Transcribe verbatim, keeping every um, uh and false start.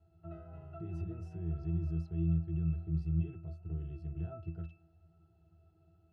Переселенцы взялись за освоение отведенных им земель, построили землянки, корчи.